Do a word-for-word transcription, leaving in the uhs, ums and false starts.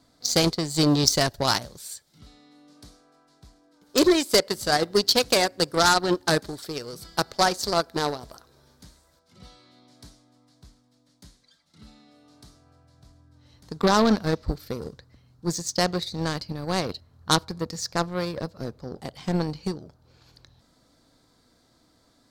centres in New South Wales. In this episode, we check out the Grawin Opal Fields, a place like no other. The Grawin Opal Field was established in nineteen oh eight after the discovery of opal at Hammond Hill.